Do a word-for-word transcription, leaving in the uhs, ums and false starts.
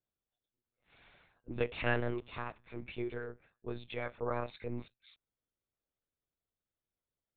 The Canon Cat computer was Jeff Raskin's